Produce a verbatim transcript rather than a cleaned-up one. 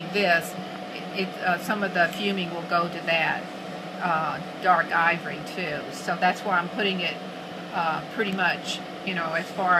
this, it, uh, some of the fuming will go to that uh, dark ivory too. So that's why I'm putting it uh, pretty much, you know, as far